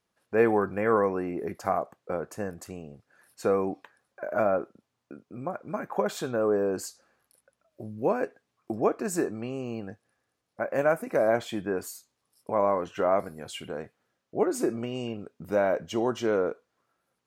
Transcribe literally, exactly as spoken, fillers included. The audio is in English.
They were narrowly a top uh, ten team. So uh, my my question though is, what what does it mean? And I think I asked you this while I was driving yesterday. What does it mean that Georgia